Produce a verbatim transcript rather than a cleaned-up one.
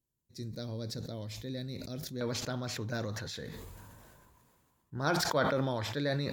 ચિંતા હોવા છતાં ઓસ્ટ્રેલિયાની અર્થવ્યવસ્થામાં સુધારો થશે. માર્ચ ક્વાર્ટરમાં ઓસ્ટ્રેલિયાની